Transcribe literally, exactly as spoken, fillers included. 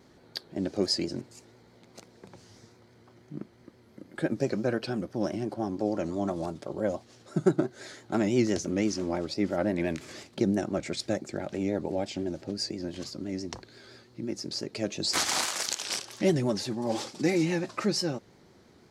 in the postseason. Couldn't pick a better time to pull an Anquan Boldin one oh one for real. I mean, he's just an amazing wide receiver. I didn't even give him that much respect throughout the year, but watching him in the postseason is just amazing. He made some sick catches. And they won the Super Bowl. There you have it, Chris L.